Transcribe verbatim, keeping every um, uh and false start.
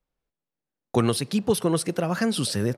Con los equipos con los que trabajan sucede